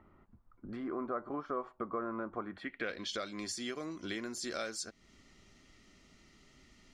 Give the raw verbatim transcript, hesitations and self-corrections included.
Die unter Chruschtschow begonnene Politik der Entstalinisierung lehnen sie als